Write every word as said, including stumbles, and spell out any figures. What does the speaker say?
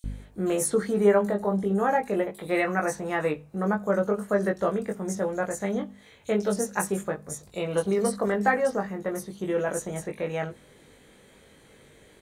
me sugirieron que continuara, que, le, que querían una reseña de, no me acuerdo, creo que fue el de Tommy, que fue mi segunda reseña. Entonces así fue, pues en los mismos comentarios la gente me sugirió las reseñas que querían